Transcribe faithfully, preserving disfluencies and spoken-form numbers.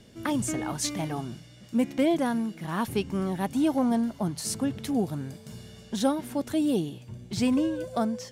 Einzelausstellung mit Bildern, Grafiken, Radierungen und Skulpturen. Jean Fautrier, Genie und